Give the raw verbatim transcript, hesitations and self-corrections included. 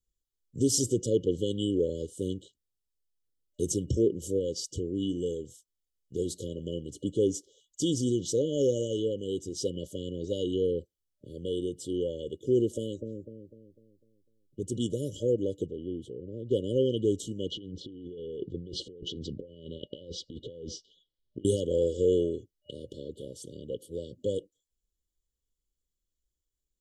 this is the type of venue where I think it's important for us to relive those kind of moments, because it's easy to say, oh yeah, that year I made it to the semifinals, that year I made it to uh, the quarterfinals. But to be that hard luck of a loser, and again, I don't want to go too much into uh, the misfortunes of Brian S. because we have a whole uh, podcast lined up for that. But